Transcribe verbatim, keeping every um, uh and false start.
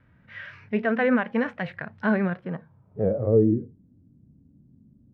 Vítám tady Martina Staška. Ahoj, Martine. Je, ahoj.